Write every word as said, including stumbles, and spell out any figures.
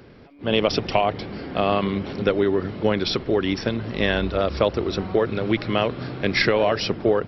Many of us have talked um, that we were going to support Ethan and uh, felt it was important that we come out and show our support